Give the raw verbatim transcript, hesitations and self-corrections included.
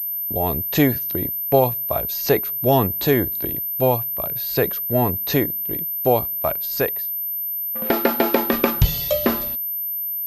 One, two, three, four, five, six. One, two, three, four, five, six. One, two, three, four, five, six.